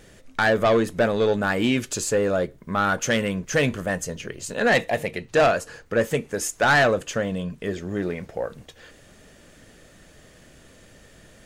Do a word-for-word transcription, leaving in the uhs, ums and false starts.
I've always been a little naive to say, like, ma, training training prevents injuries. And I, I think it does. But I think the style of training is really important.